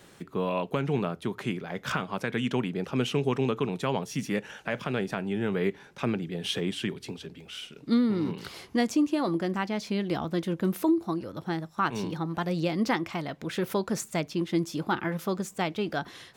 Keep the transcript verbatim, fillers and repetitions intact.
这个观众呢就可以来看哈，在这一周里边他们生活中的各种交往细节，来判断一下您认为他们里边谁是有精神病史。嗯，嗯那今天我们跟大家其实聊的就是跟疯狂有的话题哈、嗯，我们把它延展开来，不是 focus 在精神疾患，而是 focus 在这个